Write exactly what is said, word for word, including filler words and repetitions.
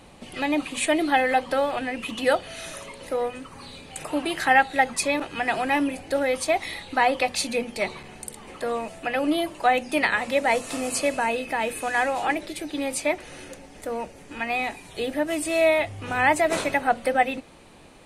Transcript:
মানে ভীষণই ভালো লাগতো ওনার ভিডিও। তো খুবই খারাপ লাগছে, মানে ওনার মৃত্যু হয়েছে বাইক অ্যাক্সিডেন্টে। তো মানে উনি কয়েকদিন আগে বাইক কিনেছে, বাইক, আইফোন, আরও অনেক কিছু কিনেছে। তো মানে এইভাবে যে মারা যাবে সেটা ভাবতে পারিনি।